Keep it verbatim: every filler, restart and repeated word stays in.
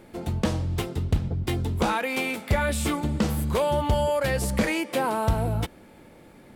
Vari